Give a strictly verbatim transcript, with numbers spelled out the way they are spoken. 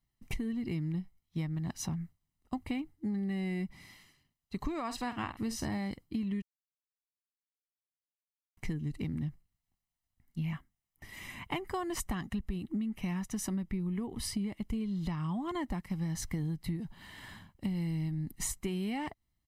kedeligt emne. Jamen altså, okay, men øh, det kunne jo også være rart, hvis uh, I lytter kedeligt emne. Ja. Yeah. Angående stankelben, min kæreste, som er biolog, siger, at det er larverne, der kan være skadedyr. Øh, stære